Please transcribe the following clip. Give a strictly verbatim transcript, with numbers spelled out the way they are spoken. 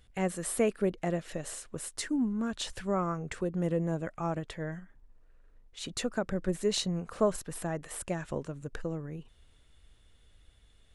as the sacred edifice was too much thronged to admit another auditor. She took up her position close beside the scaffold of the pillory.